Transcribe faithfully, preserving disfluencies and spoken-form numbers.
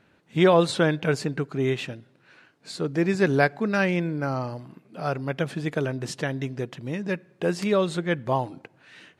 he also enters into creation. So there is a lacuna in um, our metaphysical understanding that remains, that does he also get bound?